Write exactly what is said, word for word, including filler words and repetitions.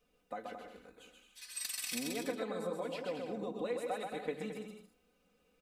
Так же, как и дальше. Некоторым разработчикам в Google Play стали приходить